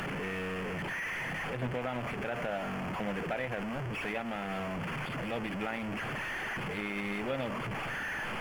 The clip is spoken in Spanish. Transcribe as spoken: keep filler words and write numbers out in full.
Eh, es un programa que trata como de parejas, ¿no? Se llama Love is Blind. Y bueno,